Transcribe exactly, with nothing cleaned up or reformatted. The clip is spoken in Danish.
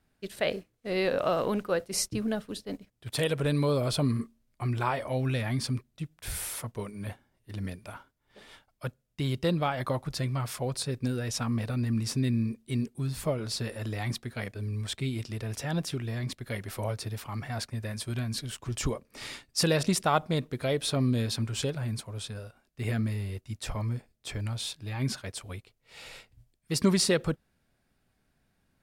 et fag, øh, og undgå, at det stivner fuldstændig. Du taler på den måde også om, om leg og læring som dybt forbundne elementer. Og det er den vej, jeg godt kunne tænke mig at fortsætte nedad sammen med dig, nemlig sådan en, en udfoldelse af læringsbegrebet, men måske et lidt alternativt læringsbegreb i forhold til det fremherskende i dansk uddannelseskultur. Så lad os lige starte med et begreb, som, som du selv har introduceret. Det her med de tomme tønders læringsretorik. Hvis nu vi ser på